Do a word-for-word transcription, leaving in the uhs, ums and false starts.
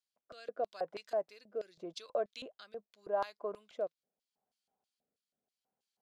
कर कपाती खातीर गरजेच्यो अटी आमी पुराय करूंक शकतात.